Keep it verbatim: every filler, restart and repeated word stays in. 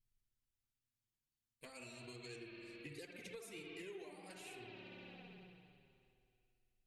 Caramba, velho. E é porque, tipo assim, eu acho